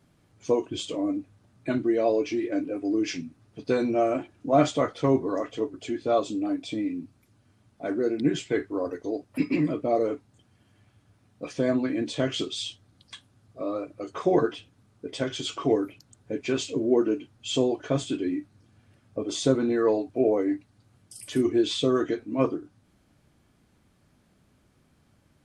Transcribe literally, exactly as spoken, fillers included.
focused on embryology and evolution. But then uh, last October, October two thousand nineteen, I read a newspaper article about a, a family in Texas. Uh, a court, the Texas court, had just awarded sole custody of a seven-year-old boy to his surrogate mother.